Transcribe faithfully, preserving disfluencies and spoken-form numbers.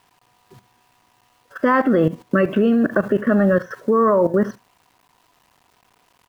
Sadly, my dream of becoming a squirrel whispered